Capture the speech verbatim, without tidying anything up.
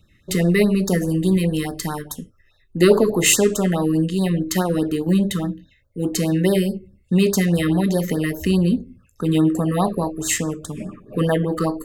Utembee mita zingine mia tatu. Geuka kushoto na uingie mtaa wa De Winton, utembee mita mia moja thelathini kwenye mkono wako wa kushoto. Kuna duka